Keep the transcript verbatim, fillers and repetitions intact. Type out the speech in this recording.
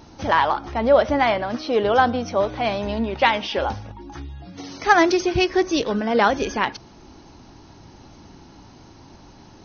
起来了，感觉我现在也能去《流浪地球》参演一名女战士了。看完这些黑科技，我们来了解一下